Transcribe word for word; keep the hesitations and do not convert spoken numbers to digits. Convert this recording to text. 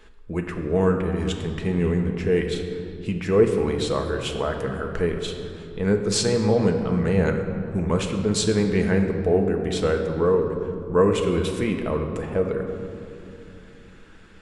which warranted his continuing the chase. He joyfully saw her slacken her pace, and at the same moment a man, who must have been sitting behind the boulder beside the road, rose to his feet out of the heather.